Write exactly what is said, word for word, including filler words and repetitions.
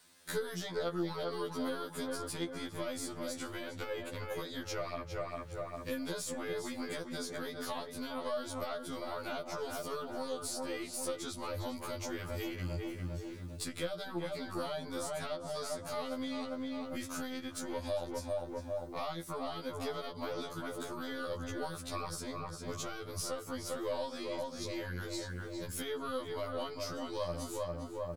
Encouraging everyone in North America to take the advice of Mister Van Dyke and quit your job. In this way, we can get this great continent of ours back to a more natural third world state, such as my home country of Haiti. Together, we can grind this capitalist economy we've created to a halt. I, for one, have given up my lucrative career of dwarf tossing, which I have been suffering through all these years, in favor of my one true love.